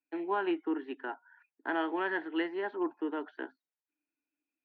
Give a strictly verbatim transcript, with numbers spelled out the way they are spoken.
llengua litúrgica en algunes esglésies ortodoxes.